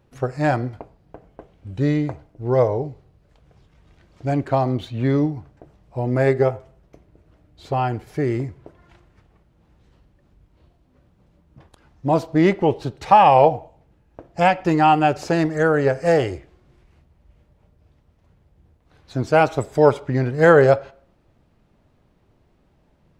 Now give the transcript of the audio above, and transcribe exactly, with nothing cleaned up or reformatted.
For M, d rho, then comes u omega sine phi, must be equal to tau acting on that same area A. Since that's the force per unit area,